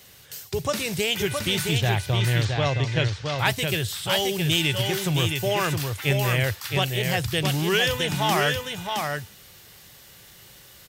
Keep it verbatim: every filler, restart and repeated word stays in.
We'll put the Endangered we'll Species, the Endangered Act, on Species Act on there as well, because well, I think it is so it needed is so to get some reform, some reform in there, in but there. it has been, but really, it has been hard, really hard